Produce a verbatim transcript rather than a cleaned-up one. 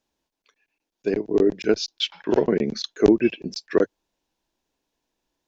They were just drawings, coded instructions.